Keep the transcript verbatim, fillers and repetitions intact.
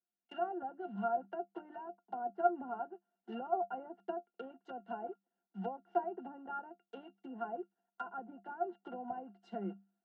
एकरा लग भारतक कोयलाक पाँचम भाग, लौह अयस्कक एक चौथाई, बॉक्साइट भंडारक एक तिहाई आ अधिकांश क्रोमाइट छै।